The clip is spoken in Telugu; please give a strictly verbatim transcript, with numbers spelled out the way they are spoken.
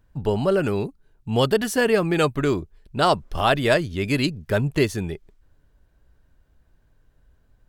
బొమ్మలను మొదటిసారి అమ్మినప్పుడు నా భార్య ఎగిరి గంతేసింది.